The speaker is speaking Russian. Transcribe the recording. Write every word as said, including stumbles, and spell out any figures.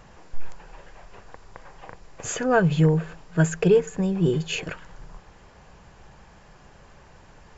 Соловьев, воскресный вечер.